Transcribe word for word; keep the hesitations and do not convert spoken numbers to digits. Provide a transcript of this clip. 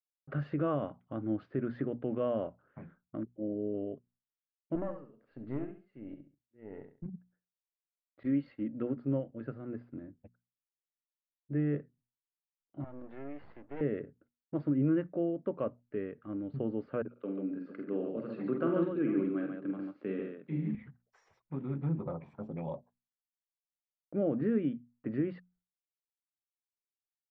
私が、あの、してる仕事が、はい。あの、まあまず、私獣医師で、獣医師、動物のお医者さんですね。で、あの、獣医師で、まあ、その犬猫とかって、あの、想像されると思うんですけど、私、豚の獣医を今やってまして、えー、どどどういうことなんですか、それは。もう獣医って獣医師